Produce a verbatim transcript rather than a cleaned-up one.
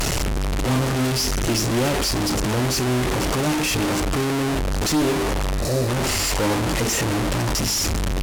One of these is the absence of monitoring of collection of payment to or from external parties.